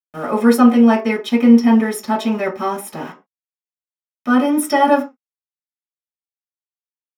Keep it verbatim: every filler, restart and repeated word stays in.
or over something like their chicken tenders touching their pasta. But instead of